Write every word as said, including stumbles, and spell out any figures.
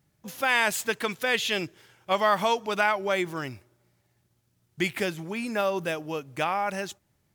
fast the confession of our hope without wavering, because we know that what God has